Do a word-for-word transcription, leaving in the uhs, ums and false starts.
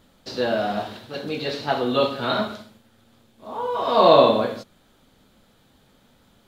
Uh, let me just have a look, huh? Oh, it's